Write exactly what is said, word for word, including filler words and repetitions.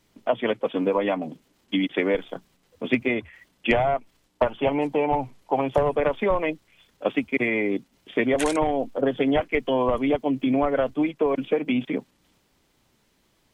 hacia la estación de Bayamón y viceversa. Así que ya parcialmente hemos comenzado operaciones, así que sería bueno reseñar que todavía continúa gratuito el servicio.